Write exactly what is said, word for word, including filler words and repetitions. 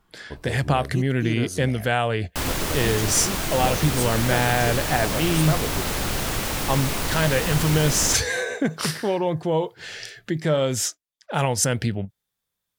the hip hop community in the Valley is a lot of people are mad at me. I'm kind of infamous, quote unquote, because I don't send people